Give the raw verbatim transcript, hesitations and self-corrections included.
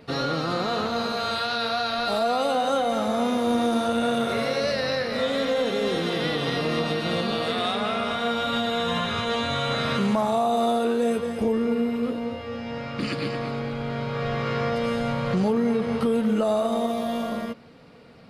मालिकुल मुल्क ला